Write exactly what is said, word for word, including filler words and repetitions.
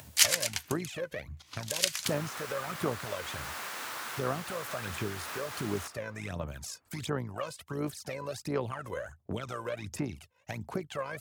and free shipping, and that extends to their outdoor collection. Their outdoor furniture is built to withstand the elements, featuring rust-proof stainless steel hardware, weather-ready teak, and quick-dry